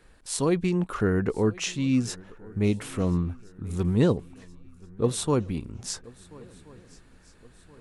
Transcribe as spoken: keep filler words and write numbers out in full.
Soybean curd or cheese made from the milk of soybeans.